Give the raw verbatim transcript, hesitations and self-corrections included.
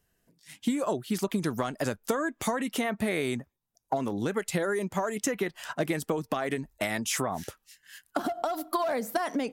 He, oh, he's looking to run as a third-party campaign on the Libertarian Party ticket against both Biden and Trump. Of course, that makes